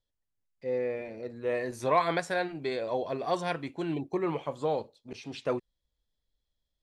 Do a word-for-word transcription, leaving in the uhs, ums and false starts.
آه، الزراعه مثلا ب- او الازهر بيكون من كل المحافظات، مش مش توزيع.